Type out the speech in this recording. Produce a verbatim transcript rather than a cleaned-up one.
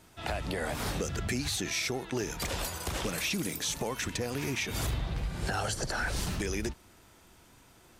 Pat Garrett. But the peace is short-lived when a shooting sparks retaliation. Now is the time. Billy the